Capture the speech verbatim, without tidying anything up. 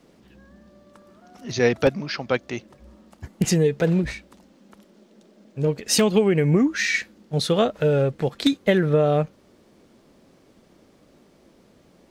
J'avais pas de mouche empaquetée. Tu n'avais pas de mouche. Donc si on trouve une mouche, on saura euh, pour qui elle va.